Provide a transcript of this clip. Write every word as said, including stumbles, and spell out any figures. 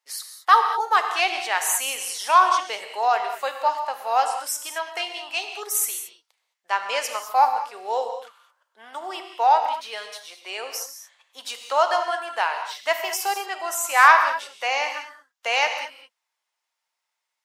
Tal como aquele de Assis, Jorge Bergoglio foi porta-voz dos que não têm ninguém por si. Da mesma forma que o outro, nu e pobre diante de Deus e de toda a humanidade. Defensor inegociável de terra, teto e